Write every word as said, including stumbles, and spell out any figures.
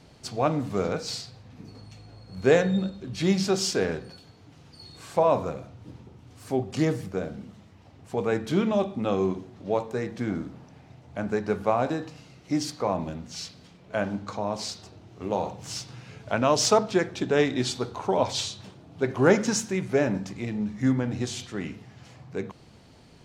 It's one verse. Then Jesus said, Father, forgive them, for they do not know what they do. And they divided his garments and cast lots. And our subject today is the cross, the greatest event in human history. The